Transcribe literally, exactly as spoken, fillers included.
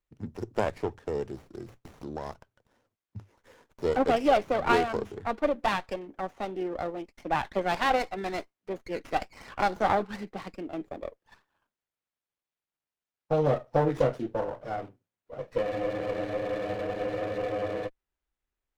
the actual code is, is a lot. The, okay, yeah, so I, um, I'll put it back, and I'll send you a link to that, because I had it, and then it disappeared today. Um, so I'll put it back and, and send it. I'll, uh, I'll reach out to you, Paul. Um, okay.